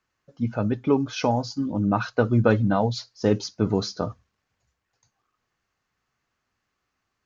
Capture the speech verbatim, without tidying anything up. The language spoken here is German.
die Vermittlungschancen und macht darüber hinaus selbstbewusster.